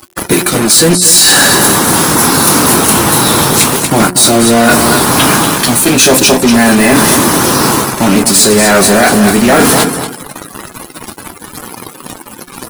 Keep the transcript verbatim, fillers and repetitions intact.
Sense. Right, so uh, I'll finish off chopping around now. I need to see ours out in the video.